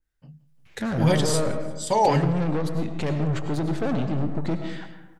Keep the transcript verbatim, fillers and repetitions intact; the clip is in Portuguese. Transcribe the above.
O Cara, resto é agora só é óleo. um negócio de, que é umas coisas diferentes, viu? Porque